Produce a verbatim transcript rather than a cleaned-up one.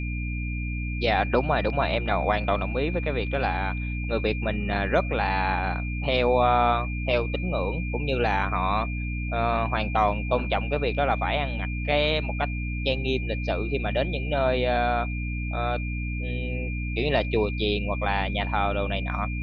Dạ đúng rồi, đúng rồi, em nào hoàn toàn đồng ý với cái việc đó là người Việt mình à, rất là theo ờ, theo tín ngưỡng, cũng như là họ ờ, hoàn toàn tôn trọng cái việc đó là phải ăn mặc cái một cách trang nghiêm lịch sự khi mà đến những nơi ờ, ờ, ừm, kiểu như là chùa chiền hoặc là nhà thờ đồ này nọ.